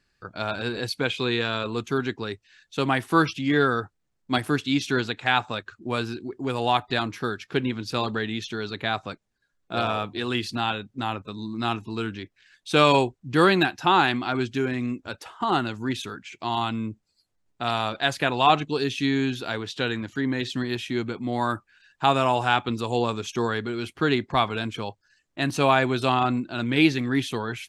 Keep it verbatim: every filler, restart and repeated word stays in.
uh, especially uh, liturgically. So my first year, my first Easter as a Catholic was with a lockdown church. Couldn't even celebrate Easter as a Catholic, uh, wow. at least not at, not at the not at the liturgy. So during that time, I was doing a ton of research on uh, eschatological issues. I was studying the Freemasonry issue a bit more. How that all happens, a whole other story, but it was pretty providential. And so I was on an amazing resource